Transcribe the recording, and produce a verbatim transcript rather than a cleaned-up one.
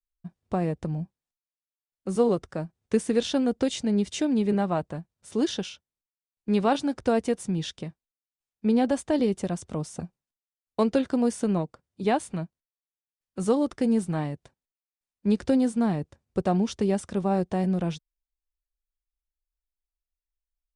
Поэтому... Золотко, ты совершенно точно ни в чем не виновата, слышишь? Неважно, кто отец Мишки. Меня достали эти расспросы. Он только мой сынок, ясно? Золотко не знает. Никто не знает, потому что я скрываю тайну рождения.